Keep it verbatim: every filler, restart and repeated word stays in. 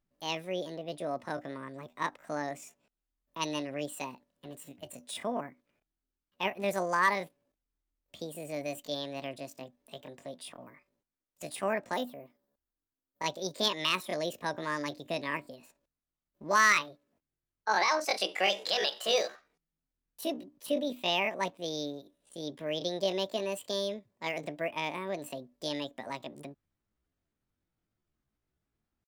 every individual Pokemon, like, up close, and then reset. And it's, it's a chore. There's a lot of pieces of this game that are just a, a complete chore. It's a chore to play through. Like, you can't mass release Pokemon like you could in Arceus. Why? Oh, that was such a great gimmick, too. To to be fair, like, the the breeding gimmick in this game, or the, uh, I wouldn't say gimmick, but, like, a, the